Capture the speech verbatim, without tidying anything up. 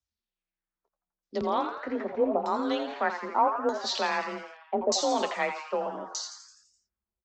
De man krige toen behanneling foar syn alkoholferslaving en persoanlikheidsstoarnis.